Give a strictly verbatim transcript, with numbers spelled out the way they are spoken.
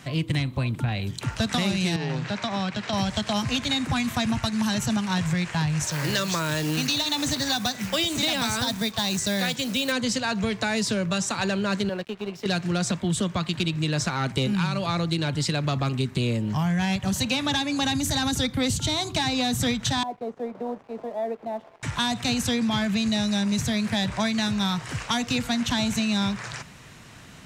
eighty-nine point five. Totoo Thank yan. You. Totoo, totoo, totoo. Ang eighty-nine point five mapagmahal sa mga advertisers. Naman. Hindi lang naman sila, ba- o hindi, sila basta advertiser. Kahit hindi natin sila advertiser, basta alam natin na nakikinig sila at mula sa puso pakikinig nila sa atin. Hmm. Araw-araw din natin sila babanggitin. Alright. O sige, maraming maraming salamat Sir Christian, kay uh, Sir Chad, kay Sir Dudes, kay Sir Eric Nash, at kay Sir Marvin ng uh, Mister Incred or ng uh, R K Franchising uh,